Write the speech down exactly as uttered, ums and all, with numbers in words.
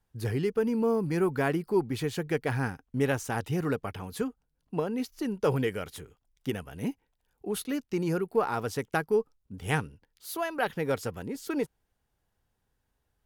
जहिले पनि म मेरो गाडीको विशेषज्ञकहाँ मेरा साथीहरूलाई पठाउँछु, म निश्चिन्त हुने गर्छु किनभने उसले तिनीहरूको आवश्यकताको ध्यान स्वयं राख्ने गर्छ भनी सुनि